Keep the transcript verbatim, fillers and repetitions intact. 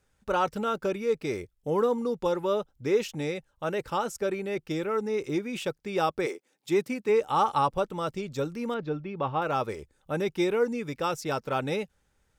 પ્રાર્થના કરીએ કે, ઓણમનું પર્વ દેશને અને ખાસ કરીને કેરળને એવી શક્તિ આપે, જેથી તે આ આફતમાંથી જલ્દીમાં જલ્દી બહાર આવે અને કેરળની વિકાસ યાત્રાને